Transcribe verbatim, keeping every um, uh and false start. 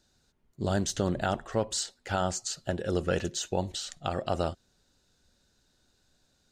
Limestone outcrops, karsts and elevated swamps are other.